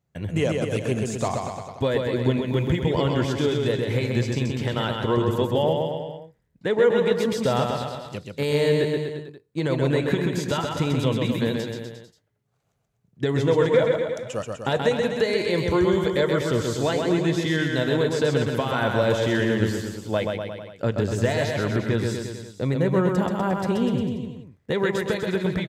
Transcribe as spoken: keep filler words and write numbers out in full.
Yeah, yeah, but they couldn't stop. But when, when people understood that, hey, this team cannot throw the football, they were able to get some stops. Yep, yep. And, you know, when they couldn't stop teams on defense, there was nowhere to go. That's right, that's right. I think that they improve ever so slightly this year. Now, they went seven and five last year, and it was like a disaster because, I mean, they were a top five team. They were expected to compete